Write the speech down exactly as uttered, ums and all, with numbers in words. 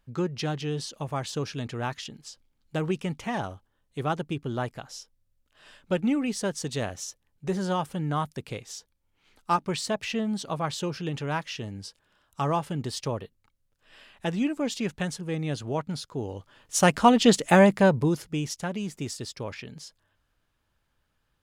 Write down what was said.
good judges of our social interactions, that we can tell if other people like us. But new research suggests this is often not the case. Our perceptions of our social interactions are often distorted. At the University of Pennsylvania's Wharton School, psychologist Erica Boothby studies these distortions.